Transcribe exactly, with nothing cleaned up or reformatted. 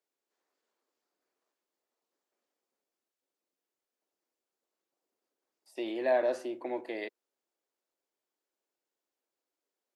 Sí, la verdad sí, como que